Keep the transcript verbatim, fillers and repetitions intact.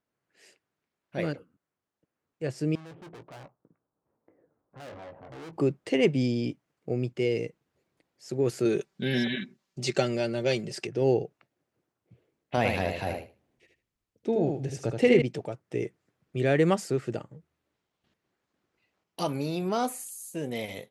ま、はい。休みの日とかはいはいはい。よくテレビを見て過ごすうんうん。時間が長いんですけどはいはいはいはい。はい。どうですか、テレビとかって見られます？普段。あ、見ますね。